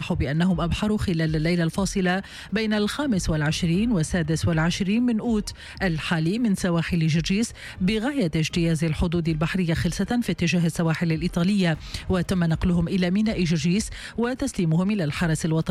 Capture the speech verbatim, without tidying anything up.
بأنهم أبحروا خلال الليلة الفاصلة بين الخامس والعشرين والسادس والعشرين من أوت الحالي من سواحل جرجيس بغاية اجتياز الحدود البحرية خلسة في اتجاه السواحل الإيطالية، وتم نقلهم إلى ميناء جرجيس وتسليمهم إلى الحرس الوطني